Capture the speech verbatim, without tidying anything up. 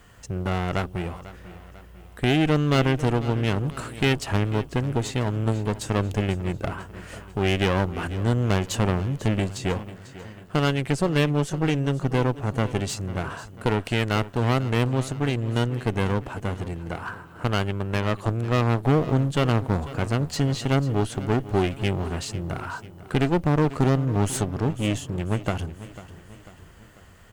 진다라고요. 그의 이런 말을 들어보면 크게 잘못된 것이 없는 것처럼 들립니다. 오히려 맞는 말처럼 들리지요. 하나님께서 내 모습을 있는 그대로 받아들이신다. 그렇기에 나 또한 내 모습을 있는 그대로 받아들인다. 하나님은 내가 건강하고 온전하고 가장 진실한 모습을 보이기 원하신다. 그리고 바로 그런 모습으로 예수님을 따른다.